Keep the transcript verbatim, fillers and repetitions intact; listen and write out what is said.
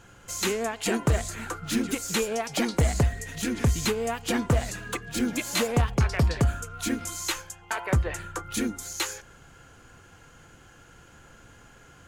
Yeah, I got that. Juice. Yeah, I got that. Juice. Yeah, I got that. Juice. Yeah, I got that. Juice. I got that. Juice.